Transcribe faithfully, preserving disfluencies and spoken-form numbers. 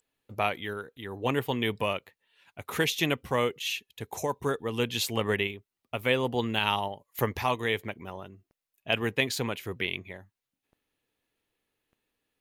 about your, your wonderful new book, A Christian Approach to Corporate Religious Liberty, available now from Palgrave Macmillan. Edward, thanks so much for being here.